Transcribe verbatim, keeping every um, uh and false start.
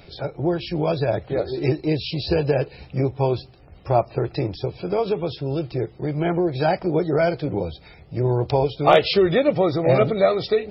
So where she was active, yes. is, is she said that you opposed Prop thirteen. So for those of us who lived here, remember exactly what your attitude was. You were opposed to it? I sure did oppose it. Went up and down the state.